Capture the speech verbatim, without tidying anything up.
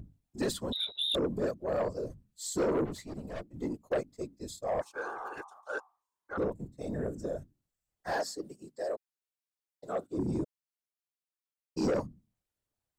This one, a little bit while the silver was heating up, it didn't quite take this off. So you have to put a little container of the acid to heat that up. And I'll give you, you know,